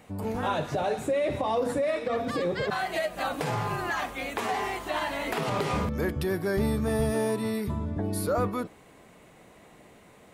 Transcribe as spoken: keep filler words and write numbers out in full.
हाँ, चल से, फाउ से, गम से। मिट गई मेरी सब